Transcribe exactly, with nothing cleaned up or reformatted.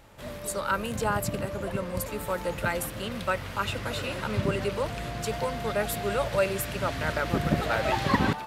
So আমি যা আজকে দেখাবো এগুলো mostly for the dry skin, but পাশাপাশি আমি বলে দেবো যে কোন প্রোডাক্টসগুলো অয়েলি স্কিন আপনারা ব্যবহার করতে পারবেন।